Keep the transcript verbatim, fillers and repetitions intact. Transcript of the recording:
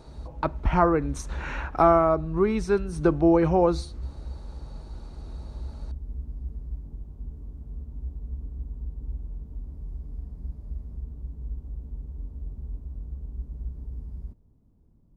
apparent um, reasons, the boy horse